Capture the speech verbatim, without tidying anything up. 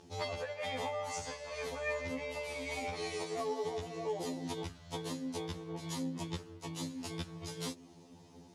They won't stay with me no more.